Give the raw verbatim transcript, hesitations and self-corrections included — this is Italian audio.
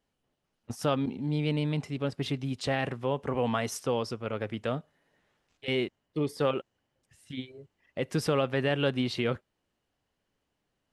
Non so, mi mi viene in mente tipo una specie di cervo, proprio maestoso però, capito? E tu solo... Sì, e tu solo a vederlo dici, ok.